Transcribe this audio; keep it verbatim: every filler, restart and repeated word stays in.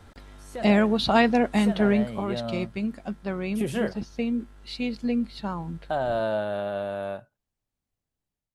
Air was either entering or escaping at the rim with a thin, sizzling sound. Uh...